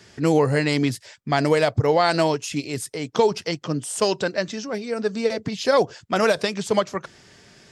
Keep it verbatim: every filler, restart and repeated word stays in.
entrepreneur. Her name is Manuela Proano. She is a coach, a consultant, and she's right here on the V I P show. Manuela, thank you so much for